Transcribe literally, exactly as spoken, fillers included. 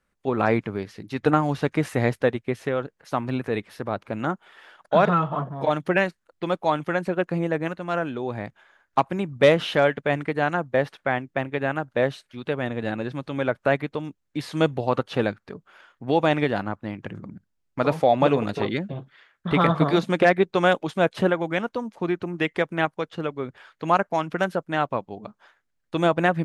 Polite way से, जितना हो सके सहज तरीके से और संभले तरीके से बात करना। और हाँ हाँ हाँ। कॉन्फिडेंस, तुम्हें कॉन्फिडेंस अगर कहीं लगे ना तुम्हारा लो है, अपनी बेस्ट शर्ट पहन के जाना, बेस्ट पैंट पहन के जाना, बेस्ट जूते पहन के जाना, जिसमें तुम्हें लगता है कि तुम इसमें बहुत अच्छे लगते हो, वो पहन के जाना अपने इंटरव्यू में। मतलब ओके फॉर्मल होना ओके चाहिए। ओके। ठीक है, हाँ क्योंकि हाँ। उसमें क्या है कि तुम्हें उसमें अच्छे लगोगे ना, तुम खुद ही तुम देख के अपने आप को अच्छे लगोगे, तुम्हारा कॉन्फिडेंस अपने आप अप होगा, तुम्हें अपने आप